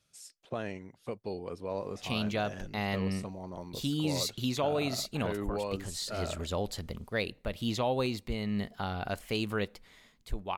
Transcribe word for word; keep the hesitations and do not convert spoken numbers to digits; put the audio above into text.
playing football as well at the time. Change up, and, and there was someone on the he's squad, he's always, uh, you know, of course, was, because uh, his results have been great, but he's always been uh, a favorite to